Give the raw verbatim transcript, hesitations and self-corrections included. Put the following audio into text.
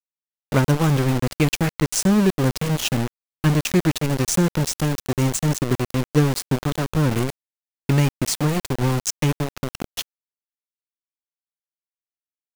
rather wondering that he attracted so little attention, and attributing the circumstance to the insensibility of those who got up early, he made his way towards Abel Cottage.